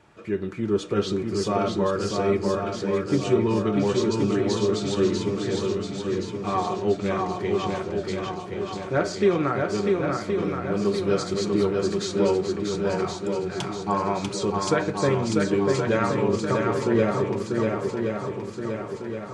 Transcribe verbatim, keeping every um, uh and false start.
your computer, especially with the sidebar, the save bar, the save, gives you a little bit more system resources so you can uh, open application, application. That's still not, that's still not, still not. Windows Vista still pretty slow, pretty slow. Um, so the second thing you do is download a couple free apps, free apps, free apps, free apps, free apps.